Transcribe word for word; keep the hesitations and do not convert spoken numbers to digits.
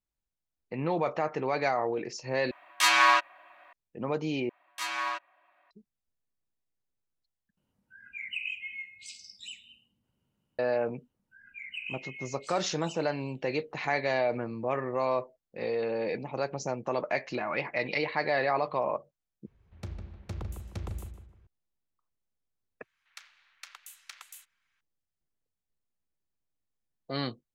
النوبة بتاعت الوجع والإسهال، النوبة دي آم، ما تتذكرش مثلا انت جبت حاجة من بره، آه، ابن حضرتك مثلا طلب أكل أو أي يعني أي حاجة ليها علاقة. امم